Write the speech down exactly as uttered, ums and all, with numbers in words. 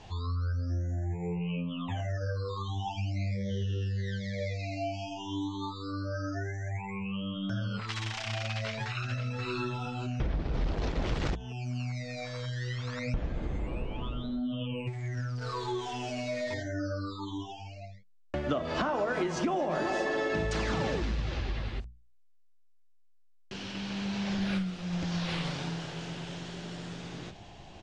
The power is yours!